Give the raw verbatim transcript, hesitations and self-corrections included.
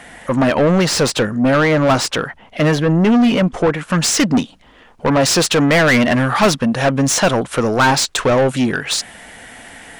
of my only sister, Marion Lester, and has been newly imported from Sydney, where my sister Marion and her husband have been settled for the last twelve years.